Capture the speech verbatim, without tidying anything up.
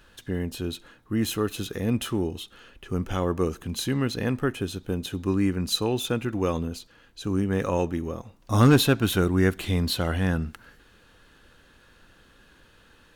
experiences, resources, and tools to empower both consumers and participants who believe in soul-centered wellness so we may all be well. On this episode, we have Kane Sarhan.